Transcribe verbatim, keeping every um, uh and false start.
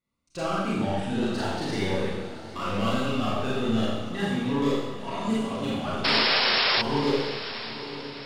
Starting ഓപ്ഷനുകൾ ചർച്ച ചെയ്യാതെ അനുമാനങ്ങൾ നടത്തരുതെന്ന് ഞാൻ നിങ്ങളോട് പറഞ്ഞു പറഞ്ഞു മാറ്റി.